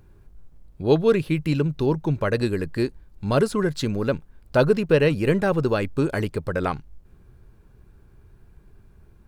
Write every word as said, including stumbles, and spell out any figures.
ஒவ்வொரு ஹீட்டிலும் தோற்கும் படகுகளுக்கு மறுசுழற்சி மூலம் தகுதி பெற இரண்டாவது வாய்ப்பு அளிக்கப்படலாம்.